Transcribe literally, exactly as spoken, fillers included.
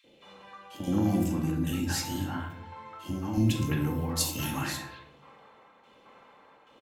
home for the nation, home to the Lord's finest.